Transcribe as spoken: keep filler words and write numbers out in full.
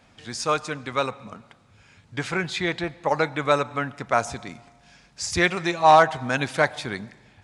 research and development, differentiated product development capacity, state-of-the-art manufacturing,